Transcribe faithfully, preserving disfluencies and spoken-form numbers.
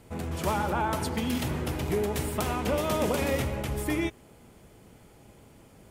Twilight speed, you'll find a way.